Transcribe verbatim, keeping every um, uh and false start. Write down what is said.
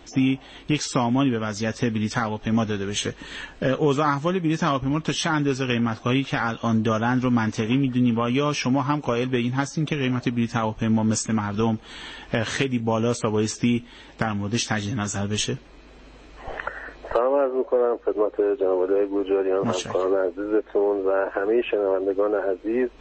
یک سامانی به وضعیت بلیط هواپیما داده بشه. اوضاع احوال بلیط هواپیما تا چه اندازه قیمت‌هایی که الان دارن رو منطقی می‌دونیم و یا شما هم قائل به این هستین که قیمت بلیط هواپیما مثل مردم خیلی بالاست و بایستی در موردش تجدید نظر بشه؟ سلام عرض می‌کنم خدمت جناب آقای گوجاریان، همکاران عزیزتون و همه شنوندگان عزیز.